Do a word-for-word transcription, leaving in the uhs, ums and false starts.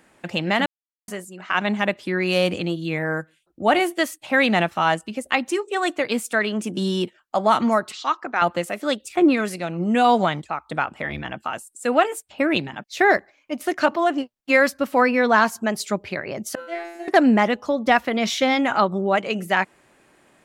Okay, menopause is you haven't had a period in a year. What is this perimenopause? Because I do feel like there is starting to be a lot more talk about this. I feel like ten years ago, no one talked about perimenopause. So what is perimenopause? Sure. It's a couple of years before your last menstrual period. So there's the medical definition of what exactly